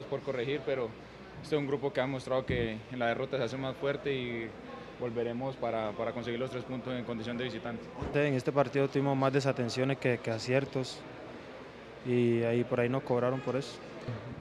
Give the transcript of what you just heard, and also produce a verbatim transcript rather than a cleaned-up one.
Por corregir, pero este es un grupo que ha mostrado que en la derrota se hace más fuerte y volveremos para, para conseguir los tres puntos en condición de visitante. En este partido tuvimos más desatenciones que, que aciertos y ahí por ahí nos cobraron por eso.